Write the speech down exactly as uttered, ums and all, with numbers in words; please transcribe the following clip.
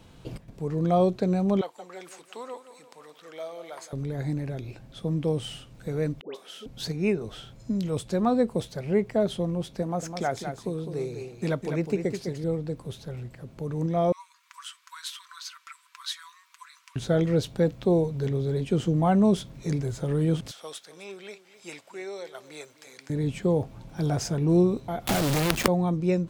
Por un lado tenemos la Cumbre del Futuro y por otro lado la Asamblea General. Son dos eventos seguidos. Los temas de Costa Rica son los temas, temas clásicos, clásicos de, de, de la de política la exterior de Costa Rica. Por un lado, por supuesto, nuestra preocupación por impulsar el respeto de los derechos humanos, el desarrollo sostenible y el cuidado del ambiente. El derecho a la salud, al derecho a un ambiente